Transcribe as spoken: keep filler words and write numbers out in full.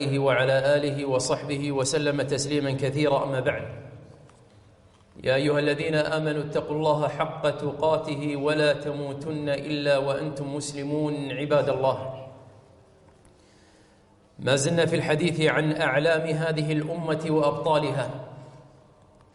وعلى آله وصحبه وسلم تسليما كثيرا. أما بعد، يا أيها الذين آمنوا اتقوا الله حق تقاته ولا تموتن إلا وأنتم مسلمون. عباد الله، ما زلنا في الحديث عن أعلام هذه الأمة وأبطالها،